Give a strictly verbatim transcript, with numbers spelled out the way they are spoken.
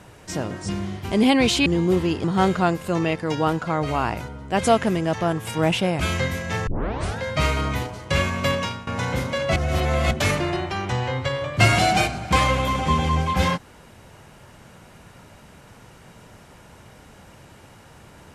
And Henry Shearer's new movie in Hong Kong filmmaker Wong Kar-wai. That's all coming up on Fresh Air.